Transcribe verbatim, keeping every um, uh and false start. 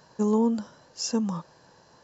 вавилон сама